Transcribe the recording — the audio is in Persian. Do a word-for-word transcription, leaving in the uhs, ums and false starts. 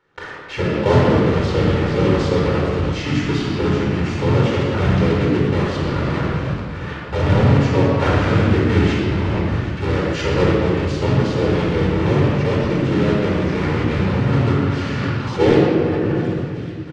شفاف در سال هزار و سیصد و هفتاد و شش به سوزش پیشوانش از پنجابی به فارس برآمد و نامش را ارجنگ بهشت نهاد که در شهر پاکستان به سالهای دوران ایجاد شد که در دانشجویی نام نبود. خب